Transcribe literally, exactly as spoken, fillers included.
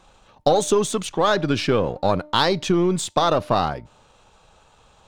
Also, subscribe to the show on iTunes, Spotify,